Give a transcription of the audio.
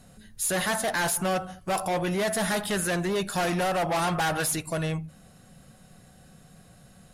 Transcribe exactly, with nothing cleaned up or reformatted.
صحت اسناد و قابلیت حک زنده کایلا را با هم بررسی کنیم.